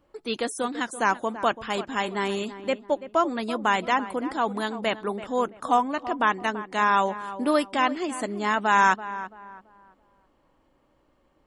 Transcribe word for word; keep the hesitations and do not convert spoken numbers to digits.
ตีกระทรวงรักษาความปลอดภัยภายในได้ปกป้องนโยบายด้านคนเข้าเมืองแบบลงโทษของรัฐบาลดังกล่าวโดยการให้สัญญาว่า